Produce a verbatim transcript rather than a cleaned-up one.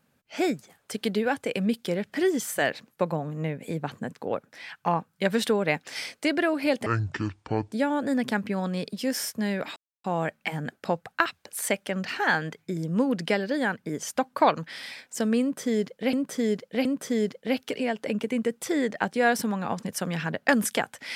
Hej! Tycker du att det är mycket repriser på gång nu i Vattnet går? Ja, jag förstår det. Det beror helt enkelt på att jag, Nina Campioni, just nu har en pop-up second hand i Modgallerian i Stockholm. Så min tid, min tid, min tid räcker helt enkelt inte tid att göra så många avsnitt som jag hade önskat.